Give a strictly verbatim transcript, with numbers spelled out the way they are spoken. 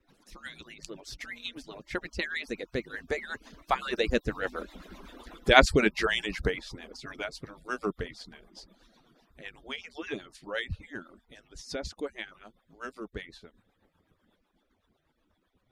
through these little streams, little tributaries. They get bigger and bigger. Finally, they hit the river. That's what a drainage basin is, or that's what a river basin is. And we live right here in the Susquehanna River Basin.